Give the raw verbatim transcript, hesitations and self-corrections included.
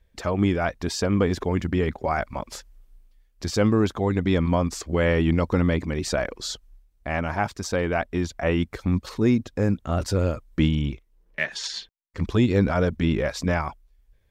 tell me that December is going to be a quiet month. December is going to be a month where you're not going to make many sales. And I have to say that is a complete and utter B S. Complete and utter B S. Now,